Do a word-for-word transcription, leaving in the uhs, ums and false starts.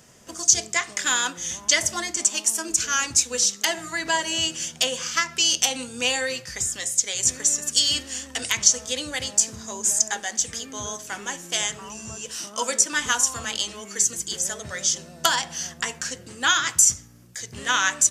chick dot com. Just wanted to take some time to wish everybody a happy and Merry Christmas. Today is Christmas Eve. I'm actually getting ready to host a bunch of people from my family over to my house for my annual Christmas Eve celebration, but I could not, could not